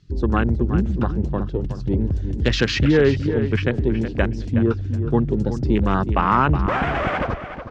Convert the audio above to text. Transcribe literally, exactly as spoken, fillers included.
so meinen Beruf machen konnte. Und deswegen recherchiere ich und beschäftige mich ganz viel rund um das Thema Bahn.